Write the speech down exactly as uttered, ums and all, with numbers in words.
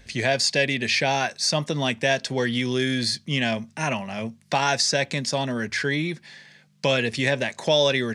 If you have steadied a shot, something like that to where you lose, you know, I don't know, five seconds on a retrieve. But if you have that quality retrieve,